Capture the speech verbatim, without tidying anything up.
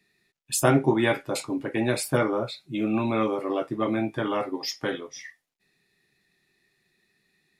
Están cubiertas con pequeñas cerdas y un número de relativamente largos pelos.